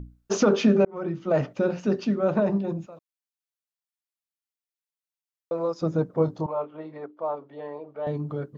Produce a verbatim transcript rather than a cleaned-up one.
Adesso ci devo riflettere se ci guadagno in salario. Non lo so se poi tu arrivi e poi vengo e